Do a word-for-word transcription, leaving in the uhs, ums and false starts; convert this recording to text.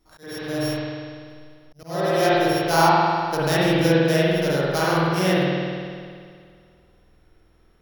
Christmas, nor yet to stop the many good things that are found in